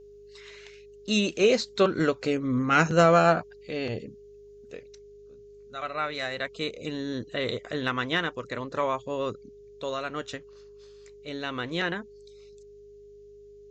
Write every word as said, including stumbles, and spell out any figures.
Y esto lo que más daba, eh, de- daba rabia era que en, eh, en la mañana, porque era un trabajo toda la noche, en la mañana